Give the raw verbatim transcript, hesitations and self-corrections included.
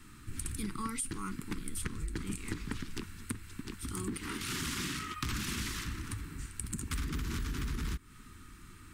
And our spawn point is right there. So, okay.